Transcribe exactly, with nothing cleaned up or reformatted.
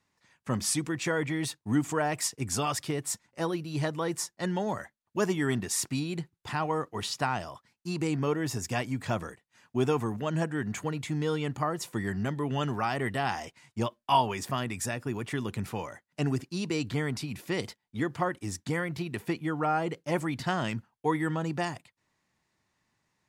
From superchargers, roof racks, exhaust kits, L E D headlights, and more. Whether you're into speed, power, or style, eBay Motors has got you covered. With over one hundred twenty-two million parts for your number one ride or die, you'll always find exactly what you're looking for. And with eBay Guaranteed Fit, your part is guaranteed to fit your ride every time or your money back.